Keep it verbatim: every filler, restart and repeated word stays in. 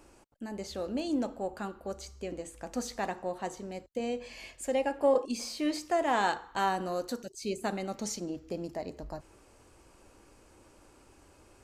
なんでしょう、メインのこう観光地っていうんですか、都市からこう始めて、それがこう一周したら、あの、ちょっと小さめの都市に行ってみたりとか。